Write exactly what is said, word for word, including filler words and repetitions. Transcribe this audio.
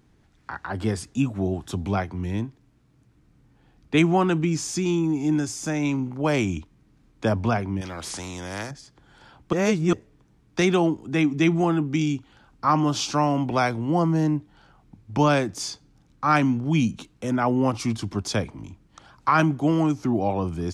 I guess, equal to black men. They want to be seen in the same way that black men are seen as. But they, they don't, they, they want to be, I'm a strong black woman, but I'm weak and I want you to protect me. I'm going through all of this